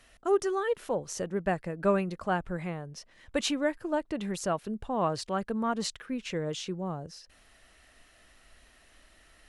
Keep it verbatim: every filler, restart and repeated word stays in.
"Oh, delightful," said Rebecca, going to clap her hands, but she recollected herself and paused like a modest creature as she was.